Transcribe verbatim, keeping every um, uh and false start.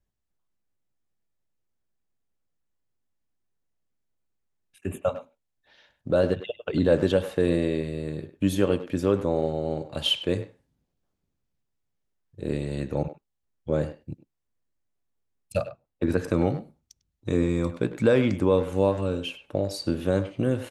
C'est ça. Bah, d'ailleurs, il a déjà fait plusieurs épisodes en H P. Et donc, ouais, ça, exactement. Et en fait, là, il doit avoir, euh, je pense, vingt-neuf